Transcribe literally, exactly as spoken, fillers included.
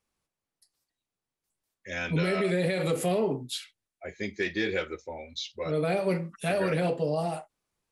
And well, maybe uh, they have the phones. I think they did have the phones, but well, that would that would help a lot.